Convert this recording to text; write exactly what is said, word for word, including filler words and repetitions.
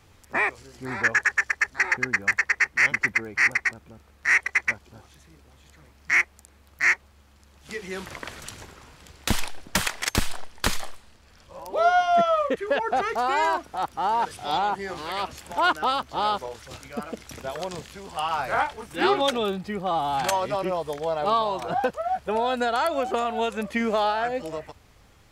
Here we go. Here we go. Take a break. Left, left, left. Left, left. Watch his head. Watch his strike. Get him. Oh. Woo! Two more takes down. You gotta spawn him. I gotta spawn that one. You got him? That one was too high. That, was that one wasn't too high. No, no, no. The one I was oh, on. The one that I was on wasn't too high. I pulled up